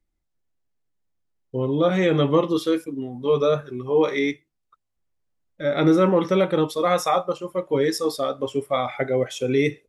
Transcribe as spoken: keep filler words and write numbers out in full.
والله انا برضو شايف الموضوع ده اللي هو ايه. آه، انا زي ما قلت لك، انا بصراحة ساعات بشوفها كويسة وساعات بشوفها حاجة وحشة. ليه؟